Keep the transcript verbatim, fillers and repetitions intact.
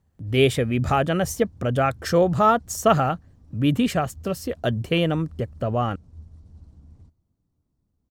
देशविभाजनस्य प्रजाक्षोभात् सः विधिशास्त्रस्य अध्ययनं त्यक्तवान्।